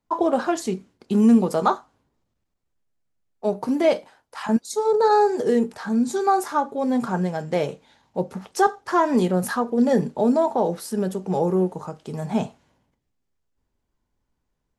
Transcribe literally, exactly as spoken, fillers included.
사고를 할 수 있는 거잖아? 어, 근데 단순한, 음, 단순한 사고는 가능한데, 어, 복잡한 이런 사고는 언어가 없으면 조금 어려울 것 같기는 해.